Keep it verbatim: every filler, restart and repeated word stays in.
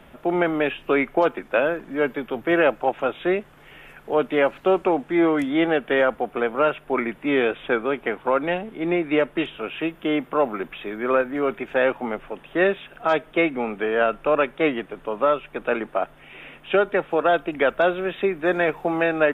πούμε με στοικότητα, διότι το πήρε απόφαση ότι αυτό το οποίο γίνεται από πλευράς πολιτείας εδώ και χρόνια είναι η διαπίστωση και η πρόβλεψη. Δηλαδή ότι θα έχουμε φωτιές, α, καίγονται, α, τώρα καίγεται το δάσος κτλ. Σε ό,τι αφορά την κατάσβεση δεν έχουμε να